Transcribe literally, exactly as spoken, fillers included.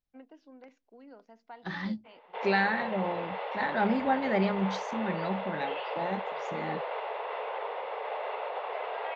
realmente es un descuido, o sea, es falta Ay, de, de claro, claro, a mí igual me daría muchísimo enojo, la verdad, o sea,